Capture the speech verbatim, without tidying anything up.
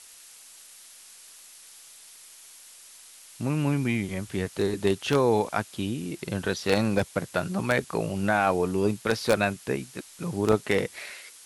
Muy, muy, muy bien, fíjate. De hecho, aquí en recién despertándome con una boluda impresionante y te lo juro que